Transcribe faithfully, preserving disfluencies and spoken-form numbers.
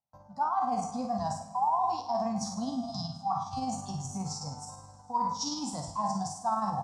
God has given us all the evidence we need for his existence, for Jesus as Messiah,